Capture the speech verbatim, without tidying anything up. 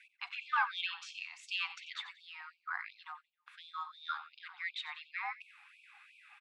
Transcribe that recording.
if people are wanting to stay in touch with you or, you know, follow along on your journey, where